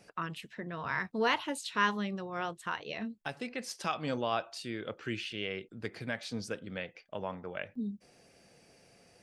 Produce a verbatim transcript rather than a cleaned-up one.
entrepreneur. What has traveling the world taught you? I think it's taught me a lot to appreciate the connections that you make along the way. Mm.